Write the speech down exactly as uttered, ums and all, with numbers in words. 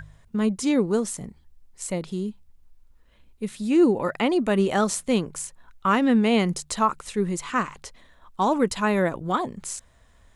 "My dear Wilson," said he, "if you or anybody else thinks I'm a man to talk through his hat, I'll retire at once."